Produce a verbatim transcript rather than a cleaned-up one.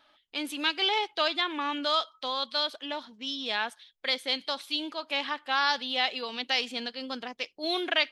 Encima que les estoy llamando todos los días, presento cinco quejas cada día y vos me estás diciendo que encontraste un